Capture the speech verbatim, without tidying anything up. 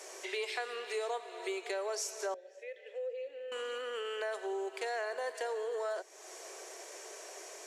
بحمد ربك واستغفره إنه كان توابا.